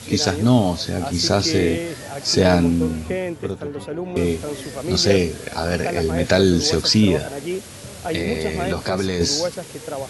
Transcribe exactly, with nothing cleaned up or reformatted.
quizás no, o sea, quizás eh, sean, eh, no sé, a ver, el metal se oxida, eh, los cables